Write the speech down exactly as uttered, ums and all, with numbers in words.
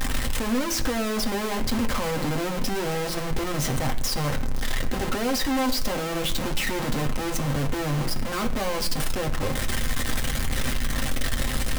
For most girls more like to be called little dears and things of that sort, but the girls who love study wish to be treated like reasonable beings, not balls to flirt with.